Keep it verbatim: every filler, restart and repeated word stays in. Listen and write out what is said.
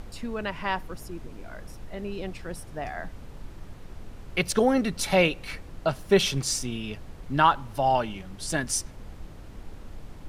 two and a half receiving yards. Any interest there? It's going to take efficiency, not volume, since